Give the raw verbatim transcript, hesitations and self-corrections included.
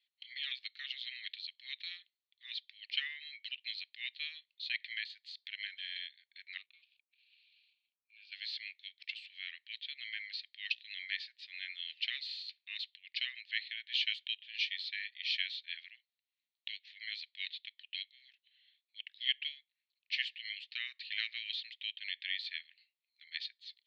Ами аз да кажа за моята заплата. Аз получавам брутна заплата всеки месец. При мен е еднакъв. Независимо колко часове работя, на мен ми се плаща на месец, а не на час. Аз получавам две хиляди шестстотин шейсет и шест евро. Толкова ми е заплатата по договор, от които чисто ми остават хиляда осемстотин и трийсет евро на месец.